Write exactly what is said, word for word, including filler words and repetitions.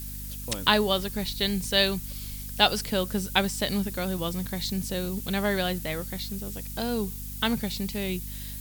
I was a Christian, so that was cool because I was sitting with a girl who wasn't a Christian, so whenever I realised they were Christians I was like, oh, I'm a Christian too.